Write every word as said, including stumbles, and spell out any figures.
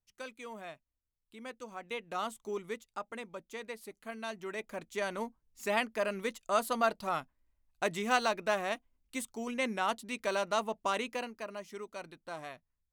ਮੁਸ਼ਕਲ ਕਿਉਂ ਹੈ ਕਿ ਮੈਂ ਤੁਹਾਡੇ ਡਾਂਸ ਸਕੂਲ ਵਿੱਚ ਆਪਣੇ ਬੱਚੇ ਦੇ ਸਿੱਖਣ ਨਾਲ ਜੁੜੇ ਖ਼ਰਚਿਆਂ ਨੂੰ ਸਹਿਣ ਕਰਨ ਵਿੱਚ ਅਸਮਰੱਥ ਹਾਂ। ਅਜਿਹਾ ਲੱਗਦਾ ਹੈ ਕਿ ਸਕੂਲ ਨੇ ਨਾਚ ਦੀ ਕਲਾ ਦਾ ਵਪਾਰੀਕਰਨ ਕਰਨਾ ਸ਼ੁਰੂ ਕਰ ਦਿੱਤਾ ਹੈ।